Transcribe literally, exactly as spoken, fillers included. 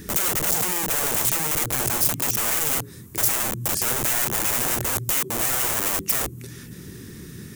que